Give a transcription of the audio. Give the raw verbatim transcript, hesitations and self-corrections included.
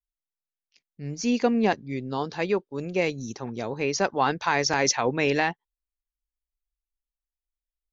唔知今日元朗體育館嘅兒童遊戲室玩派晒籌未呢